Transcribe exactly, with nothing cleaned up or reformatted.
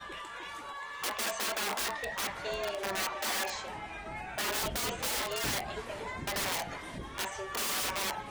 a questão da aqui, aqui no Nordeste também tem seria, assim,